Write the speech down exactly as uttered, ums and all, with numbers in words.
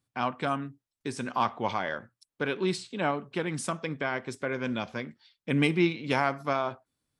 outcome is an acqui-hire. But at least, you know, getting something back is better than nothing. And maybe you have uh,